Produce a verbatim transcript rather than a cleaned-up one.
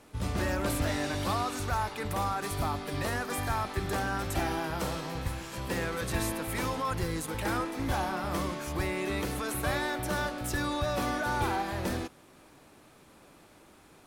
There are Santa Clauses rocking, parties popping, never stopping downtown. There are just a few more days we're counting down, waiting for Santa to arrive.